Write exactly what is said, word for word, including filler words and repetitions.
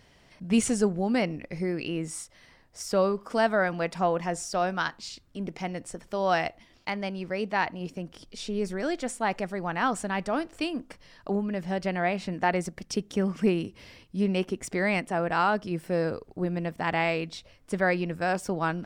This is a woman who is so clever and we're told has so much independence of thought. And then you read that and you think she is really just like everyone else. And I don't think a woman of her generation, that is a particularly unique experience. I would argue for women of that age, it's a very universal one.